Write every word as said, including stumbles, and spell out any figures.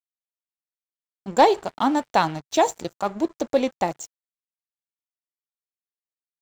Гайка Ана Тана счастлив, как будто полетать.